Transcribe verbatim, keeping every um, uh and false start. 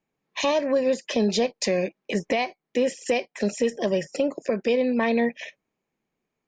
Hadwiger's conjecture is that this set consists of a single forbidden minor